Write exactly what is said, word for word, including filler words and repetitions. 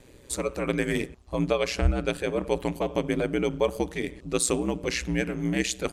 سره تړلې وي. همدغه شانه د خیبر پښتونخوا په بېلابېلو برخو کې د سوونو په شمېر میشته